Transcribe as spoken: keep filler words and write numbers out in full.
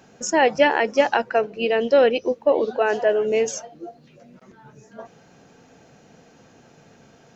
azajya ajya akabwira ndoli uko u rwanda rumeze